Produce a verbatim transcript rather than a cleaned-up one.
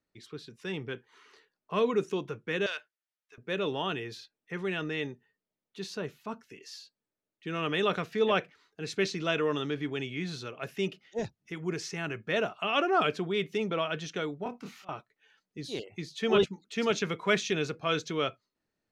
explicit theme. But I would have thought the better the better line is every now and then just say, fuck this. Do you know what I mean? Like, I feel yeah. like, and especially later on in the movie when he uses it, I think yeah. it would have sounded better. I don't know. It's a weird thing, but I just go, what the fuck is, yeah. is too well, much too much of a question as opposed to a,